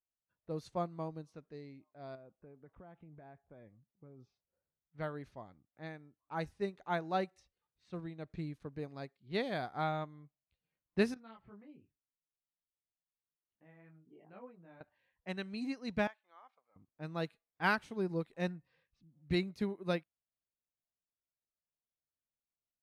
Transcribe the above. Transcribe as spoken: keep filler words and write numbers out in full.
those fun moments that they uh, the the cracking back thing was very fun, and I think I liked Serena P for being like, yeah, um, this is not for me, and yeah. knowing that, and immediately backing off of him, and like actually look and being too like.